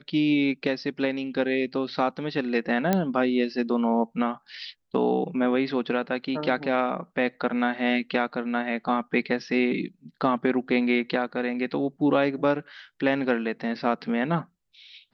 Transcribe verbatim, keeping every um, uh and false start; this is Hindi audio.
कि कैसे प्लानिंग करे, तो साथ में चल लेते हैं ना भाई, ऐसे दोनों अपना। तो मैं वही सोच रहा था कि हाँ क्या हाँ। क्या पैक करना है, क्या करना है, कहाँ पे कैसे, कहाँ पे रुकेंगे, क्या करेंगे, तो वो पूरा एक बार प्लान कर लेते हैं साथ में, है ना।